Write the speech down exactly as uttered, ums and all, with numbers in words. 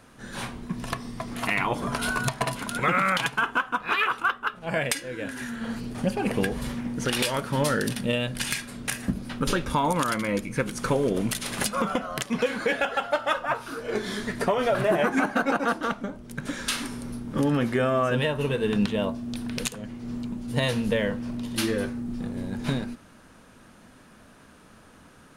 Ow. Alright, there we go. That's pretty cool. It's like rock hard. Yeah. That's like Polymer I make, except it's cold. Coming up next. Oh my god. So we have a little bit that didn't gel. Right there. And there. Yeah. Uh-huh.